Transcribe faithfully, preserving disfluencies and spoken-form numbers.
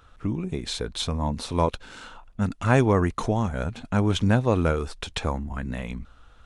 "Truly," said Sir Launcelot, "an I were required, I was never loath to tell my name."